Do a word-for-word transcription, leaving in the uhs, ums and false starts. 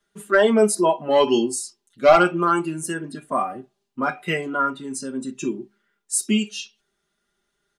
Frame and slot models, Garrett nineteen seventy-five, McKay nineteen seventy-two, speech